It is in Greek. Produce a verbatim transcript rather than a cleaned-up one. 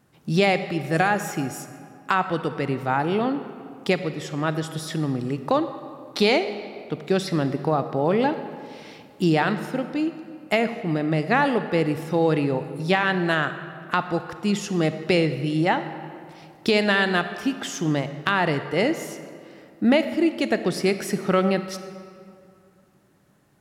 για επιδράσεις από το περιβάλλον και από τις ομάδες των συνομιλίκων και, το πιο σημαντικό από όλα, οι άνθρωποι έχουμε μεγάλο περιθώριο για να αποκτήσουμε παιδεία και να αναπτύξουμε άρετες μέχρι και τα είκοσι έξι χρόνια